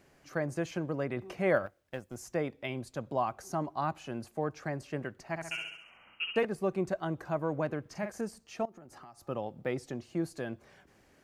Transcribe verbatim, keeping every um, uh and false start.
transition-related care, as the state aims to block some options for transgender Texans. The state is looking to uncover whether Texas Children's Hospital, based in Houston,